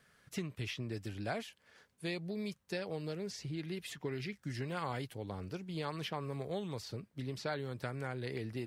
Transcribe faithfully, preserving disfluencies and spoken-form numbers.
mitin peşindedirler ve bu mit de onların sihirli psikolojik gücüne ait olandır. Bir yanlış anlamı olmasın, bilimsel yöntemlerle elde